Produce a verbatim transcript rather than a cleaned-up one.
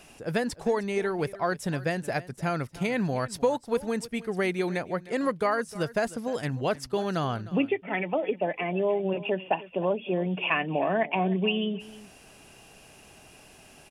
Events coordinator with Arts and Events at the town of Canmore, spoke with Windspeaker Radio Network in regards to the festival and what's going on. Winter Carnival is our annual winter festival here in Canmore, and we